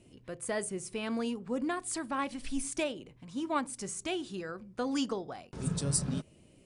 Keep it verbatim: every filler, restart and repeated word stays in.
but says his family would not survive if he stayed, and he wants to stay here the legal way. We just need